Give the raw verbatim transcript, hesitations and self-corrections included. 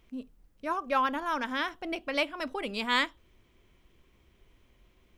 นี่ยอกย้อนนะเรานะฮะเป็นเด็กเป็นเล็กทำไมพูดอย่างนี้ฮะ